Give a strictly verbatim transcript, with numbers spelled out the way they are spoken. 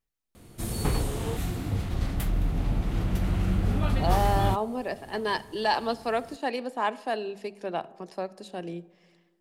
آه عمر أف... انا لا ما اتفرجتش عليه، بس عارفة الفكرة. لا ما اتفرجتش عليه.